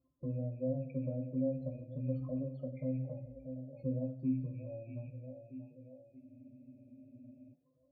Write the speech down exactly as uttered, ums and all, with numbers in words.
به نظرم که باید بگم توجه خوابت را کم کن که وقتی دنیا آمد